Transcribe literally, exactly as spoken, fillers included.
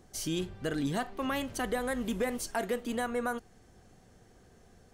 Si terlihat pemain cadangan di bench Argentina memang